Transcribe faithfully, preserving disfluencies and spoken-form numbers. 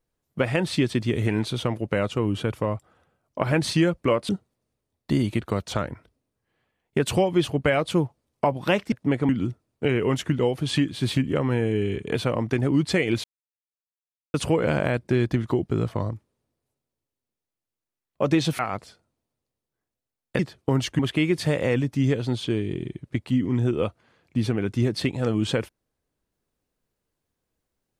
hvad han siger til de her hændelser, som Roberto er udsat for. Og han siger blot, det er ikke et godt tegn. Jeg tror, hvis Roberto oprigtigt med kamyldet, øh, undskyld over for Cecilia om, øh, altså om den her udtalelse, så tror jeg, at øh, det vil gå bedre for ham. Og det er så klart, at undskyld, måske ikke tage alle de her sådan, øh, begivenheder, ligesom, eller de her ting, han har udsat for.